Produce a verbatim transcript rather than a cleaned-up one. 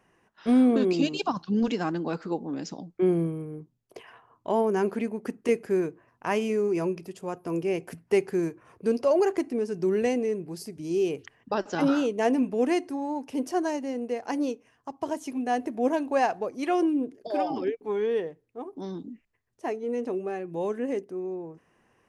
그 괜히 음. 막 눈물이 나는 거야 그거 보면서. 음. 어 난 그리고 그때 그 아이유 연기도 좋았던 게 그때 그 눈 동그랗게 뜨면서 놀래는 모습이 맞아. 아니 나는 뭘 해도 괜찮아야 되는데 아니 아빠가 지금 나한테 뭘 한 거야 뭐 이런 그런 어. 얼굴 어? 음. 자기는 정말 뭐를 해도